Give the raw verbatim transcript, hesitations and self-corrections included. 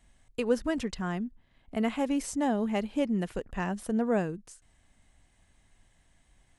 It was winter time, and a heavy snow had hidden the footpaths and the roads.